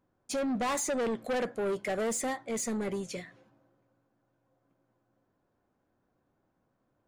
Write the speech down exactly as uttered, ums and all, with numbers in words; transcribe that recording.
La sección base del cuerpo y cabeza es amarilla.